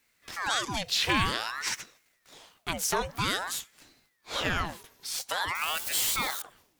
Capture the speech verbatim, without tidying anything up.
lately changed, and some things have stayed on the shelf.